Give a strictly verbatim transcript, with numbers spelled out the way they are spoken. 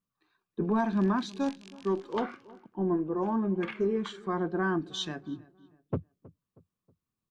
De boargemaster ropt op om in brânende kears foar it raam te setten.